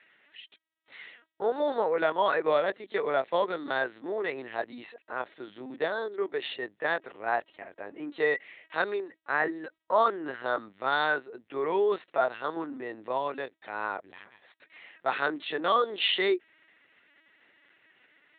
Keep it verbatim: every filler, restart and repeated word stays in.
عموم علما عبارتی که عرفا به مضمون این حدیث افزودن رو به شدت رد کردند. اینکه همین الان هم وضع درست بر همون منوال قبل هست و همچنان شیء